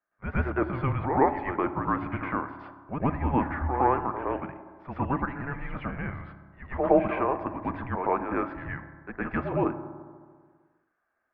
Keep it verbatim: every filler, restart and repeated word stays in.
This episode is brought to you by Progressive Insurance. Whether you love true crime or comedy, celebrity interviews or news, you call the shots on what's in your podcast queue. And guess what?